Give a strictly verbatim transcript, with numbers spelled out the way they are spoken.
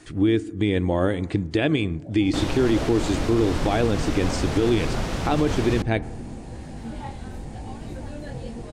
with Myanmar and condemning the security forces' brutal violence against civilians. How much of an impact